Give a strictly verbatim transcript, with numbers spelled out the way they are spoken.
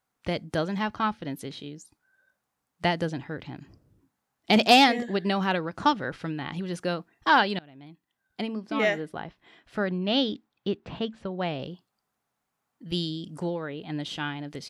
that doesn't have confidence issues, that doesn't hurt him. And and yeah. would know how to recover from that. He would just go, oh, you know what I mean? And he moves on yeah. with his life. For Nate, it takes away the glory and the shine of this